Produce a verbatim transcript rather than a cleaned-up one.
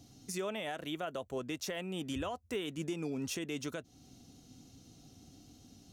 La decisione arriva dopo decenni di lotte e di denunce dei giocatori